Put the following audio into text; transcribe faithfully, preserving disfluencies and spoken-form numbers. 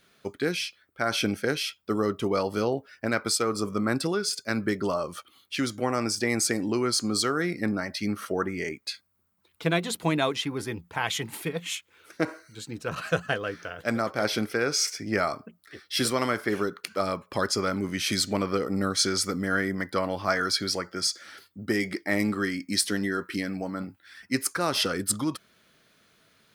Soap Dish, Passion Fish, The Road to Wellville, and episodes of The Mentalist and Big Love. She was born on this day in Saint Louis, Missouri in nineteen forty-eight. Can I just point out she was in Passion Fish? Just need to highlight that. And not Passion Fist? Yeah. She's one of my favorite uh, parts of that movie. She's one of the nurses that Mary McDonnell hires, who's like this big, angry Eastern European woman. It's kasha. It's good.